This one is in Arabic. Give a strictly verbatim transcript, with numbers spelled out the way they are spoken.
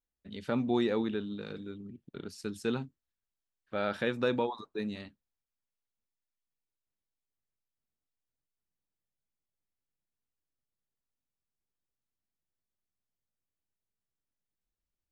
يعني فان بوي قوي لل... لل... للسلسله، فخايف ده يبوظ الدنيا يعني.